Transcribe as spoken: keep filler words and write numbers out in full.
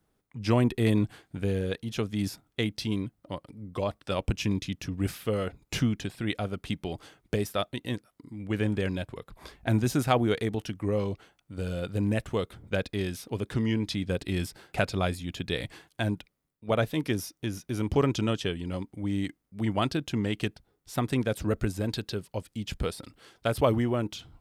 joined in, the each of these eighteen got the opportunity to refer two to three other people based on, in, within their network. And this is how we were able to grow the the network that is, or the community that is Catalyze U today. And what I think is is is important to note here, you know, we we wanted to make it something that's representative of each person. That's why we weren't